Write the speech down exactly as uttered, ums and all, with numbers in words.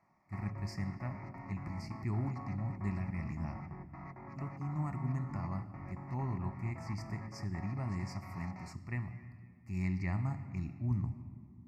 que representa el principio último de la realidad. Plotino argumentaba que todo lo que existe se deriva de esa fuente suprema, que él llama el Uno.